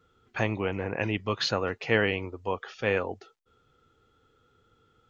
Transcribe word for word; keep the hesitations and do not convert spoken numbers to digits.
Penguin and any bookseller carrying the book failed.